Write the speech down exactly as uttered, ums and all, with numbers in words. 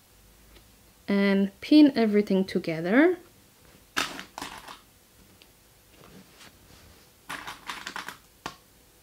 and pin everything together.